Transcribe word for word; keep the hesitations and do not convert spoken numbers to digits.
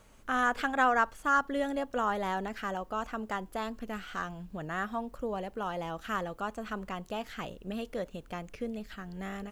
ทางเรารับทราบเรื่องเรียบร้อยแล้วนะคะแล้วก็ทำการแจ้งไปทางหัวหน้าห้องครัวเรียบร้อยแล้วค่ะแล้วก็จะทำการแก้ไขไม่ให้เกิดเหตุการณ์ขึ้นในครั้งหน้านะคะ